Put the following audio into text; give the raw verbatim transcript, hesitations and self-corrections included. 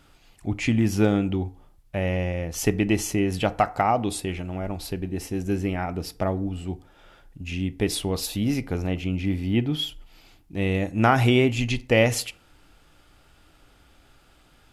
utilizando é, C B D Cs de atacado, ou seja, não eram C B D Cs desenhadas para uso de pessoas físicas, né, de indivíduos, é, na rede de teste